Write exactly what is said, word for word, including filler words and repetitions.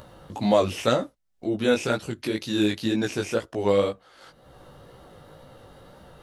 malsain, ou bien c'est un truc qui est, qui est nécessaire pour, euh,